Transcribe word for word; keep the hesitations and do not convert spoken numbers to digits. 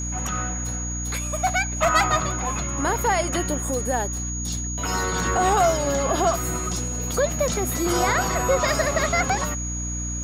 ما فائدة الخوذات؟ أوه. قلت تسلية؟